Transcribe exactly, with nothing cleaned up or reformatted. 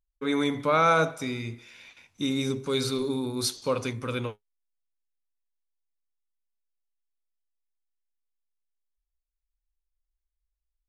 ali um empate e, e depois o, o Sporting perdeu.